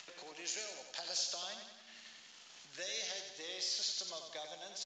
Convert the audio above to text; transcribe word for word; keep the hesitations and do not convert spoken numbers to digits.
called Israel or Palestine. They had their system of governance.